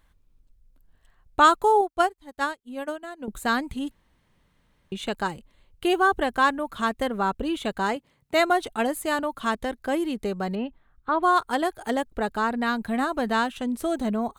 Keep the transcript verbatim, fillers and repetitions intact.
પાકો ઉપર થતા ઈયળોના નુકસાનથી કરી શકાય, કેવા પ્રકારનું ખાતર વાપરી શકાય તેમજ અળસિયાનું ખાતર કઈ રીતે બને આવા અલગ અલગ પ્રકારના ઘણા બધા સંશોધનો